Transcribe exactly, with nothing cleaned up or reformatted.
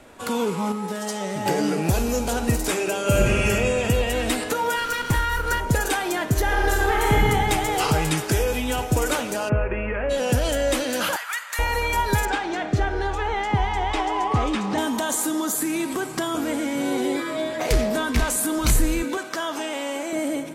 दिल मन धनी तेरा तू मैं पैर न डराया चल हाय नी तेरियां पढ़ाइयां अड़िए हाय वे तेरियां लड़ाइयां चल वे इदां दस मुसीबतां वे इदां दस मुसीबतां वे